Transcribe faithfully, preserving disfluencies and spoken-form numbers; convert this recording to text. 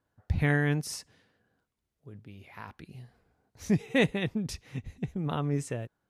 parents would be happy. And mommy said,